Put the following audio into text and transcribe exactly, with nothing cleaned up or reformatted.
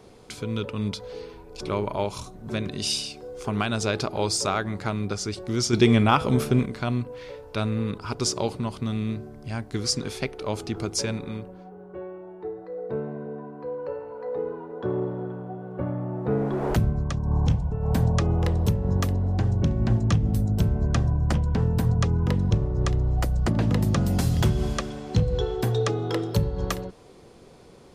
findet. Und ich glaube auch, wenn ich von meiner Seite aus sagen kann, dass ich gewisse Dinge nachempfinden kann, dann hat es auch noch einen ja, gewissen Effekt auf die Patienten.